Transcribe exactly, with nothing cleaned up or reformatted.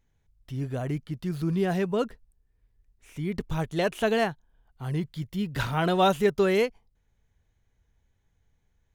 ती गाडी किती जुनी आहे बघ. सीट फाटल्यात सगळ्या आणि किती घाण वास येतोय.